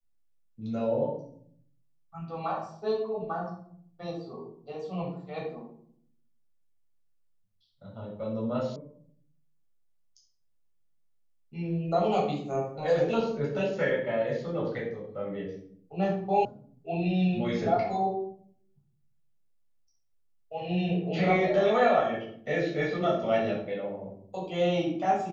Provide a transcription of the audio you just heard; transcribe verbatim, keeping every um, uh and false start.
No, Cuanto más seco, más peso. Es un objeto. ajá, cuando más... Mm, dame una pista, no sé. Estás, estás cerca, es un objeto también, Una esponja, un muy cerca. trapo, un, un Sí, trapo. te lo voy a valer. Es, es una toalla, pero Ok, casi.